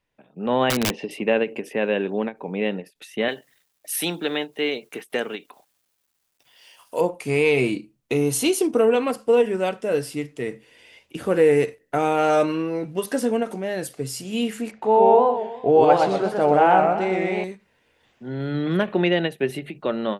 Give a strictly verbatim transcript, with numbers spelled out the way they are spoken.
No hay necesidad de que sea de alguna comida en especial, simplemente que esté rico. Ok, eh, sí, sin problemas puedo ayudarte a decirte. Híjole, am, ¿buscas alguna comida en específico? ¿O es un restaurante? Mm, Una comida en específico no,